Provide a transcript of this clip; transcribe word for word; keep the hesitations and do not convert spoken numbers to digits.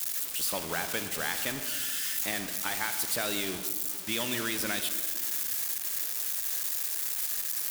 which is called Rappin' Draken. And I have to tell you, the only reason I...